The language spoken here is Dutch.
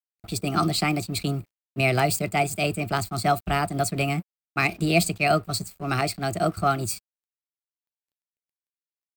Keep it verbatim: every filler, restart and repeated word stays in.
dingen anders zijn. Dat je misschien meer luistert tijdens het eten in plaats van zelf praat en dat soort dingen. Maar die eerste keer ook was het voor mijn huisgenoten ook gewoon iets